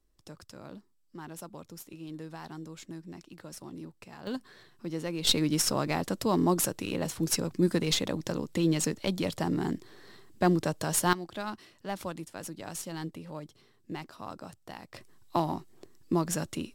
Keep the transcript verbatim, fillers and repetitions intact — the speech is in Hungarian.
töktől már az abortuszt igénylő várandós nőknek igazolniuk kell, hogy az egészségügyi szolgáltató a magzati életfunkciók működésére utaló tényezőt egyértelműen bemutatta a számukra. Lefordítva ez ugye azt jelenti, hogy meghallgatták a magzati